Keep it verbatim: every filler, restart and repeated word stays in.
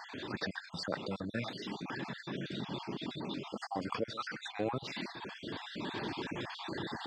Start down there. Request this morning.